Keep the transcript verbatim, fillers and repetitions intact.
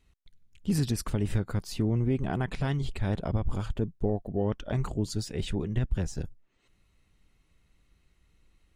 Diese Disqualifikation wegen einer Kleinigkeit aber brachte Borgward ein großes Echo in der Presse.